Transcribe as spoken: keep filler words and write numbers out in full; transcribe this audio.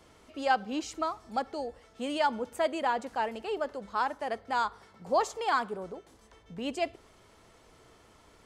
ಬಿಜೆಪಿಯ ಭೀಷ್ಮ ಮತ್ತು ಹಿರಿಯ ಮುತ್ಸದ್ದಿ ರಾಜಕಾರಣಿಗೆ ಇವತ್ತು ಭಾರತ ರತ್ನ ಘೋಷಣೆ ಆಗಿರೋದು. ಬಿಜೆಪಿ